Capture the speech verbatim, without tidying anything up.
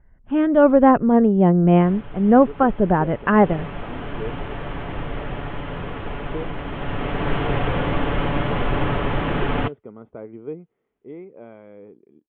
Hand over that money, young man, and no fuss about it either. Comment c'est arrivé et euh,